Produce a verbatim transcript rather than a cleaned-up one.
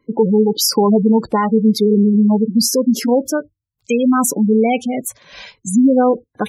Alcohol op school hebben ook daar eventuele mening over. Dus zo die grote thema's, ongelijkheid, zie je wel, dat